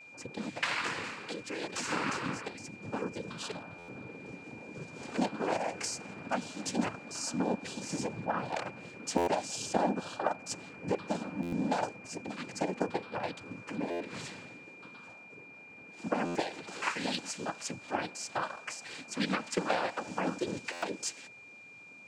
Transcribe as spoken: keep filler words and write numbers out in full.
Small pieces of wire to the so hot that they melt until the light glows. One day, there was lots of bright sparks, so not to wear a winding kite.